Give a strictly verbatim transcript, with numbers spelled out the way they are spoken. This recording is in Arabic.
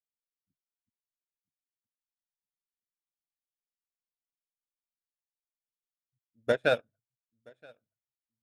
باشا باشا